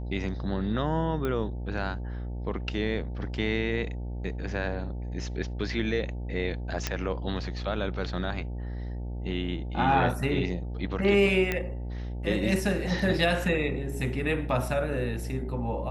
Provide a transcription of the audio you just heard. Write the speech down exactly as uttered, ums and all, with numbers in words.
que dicen como, no, bro, o sea, ¿por qué, por qué, eh, o sea, es, es posible eh, hacerlo homosexual al personaje? Y, y, Ah, y sí. dicen, ¿y Sí, por qué? e- Y- eso, eso ya se, se quieren pasar de decir como,